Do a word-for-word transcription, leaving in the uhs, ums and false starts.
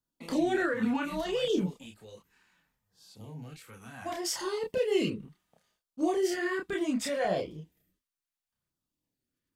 corner and wouldn't leave. Equal. So much for that. What is happening? What is happening today?